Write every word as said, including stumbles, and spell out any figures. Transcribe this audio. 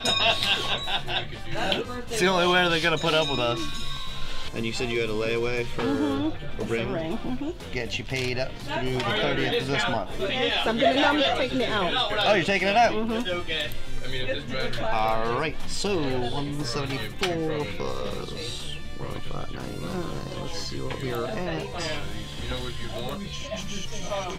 It's the only way they're gonna put up with us. And you said you had a layaway for mm-hmm. a ring? A ring. Mm-hmm. Get you paid up through the thirtieth of this month. Yes, something and I'm taking it out. Oh, you're taking it out? Mm-hmm. Okay. I mean, alright, so one seventy-four plus one five ninety-nine. Let's see what we're at.